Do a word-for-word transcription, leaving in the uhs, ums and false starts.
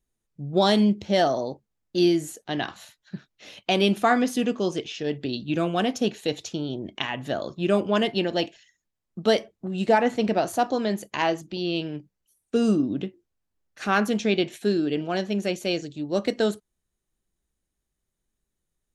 one pill is enough. And in pharmaceuticals, it should be. You don't want to take fifteen Advil. You don't want to, you know, like, but you got to think about supplements as being food, concentrated food. And one of the things I say is, like, you look at those